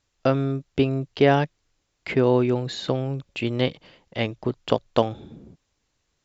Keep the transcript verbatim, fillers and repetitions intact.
Ng Bee Kia Giam Yean Song Gerald and Goh Chok Tong